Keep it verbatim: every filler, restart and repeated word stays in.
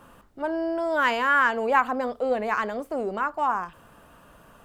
มันเหนื่อยอ่ะหนูอยากทำอย่างอื่นอยากอ่านหนังสือมากกว่า